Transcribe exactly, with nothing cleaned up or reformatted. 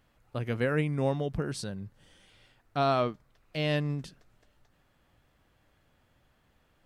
like a very normal person. Uh, and